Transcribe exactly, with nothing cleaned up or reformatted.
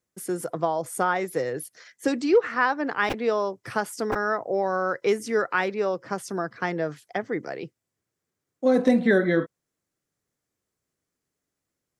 of all sizes. So do you have an ideal customer, or is your ideal customer kind of everybody? Well, I think you're you're